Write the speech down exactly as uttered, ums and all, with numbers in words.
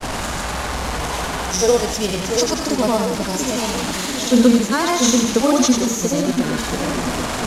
Что ты сверить? Что ты думала? Что ты не знаешь, что ты очень сильно.